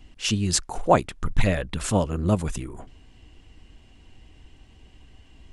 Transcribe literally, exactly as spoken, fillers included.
She is quite prepared to fall in love with you.